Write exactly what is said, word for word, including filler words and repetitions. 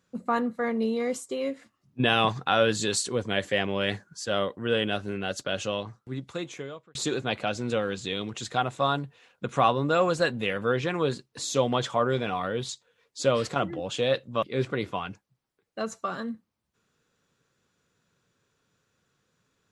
Fun for New Year's, Steve? No, I was just with my family, so really nothing that special. We played Trivial Pursuit with my cousins over Zoom, which is kind of fun. The problem, though, was that their version was so much harder than ours, so it was kind of bullshit, but it was pretty fun. That's fun.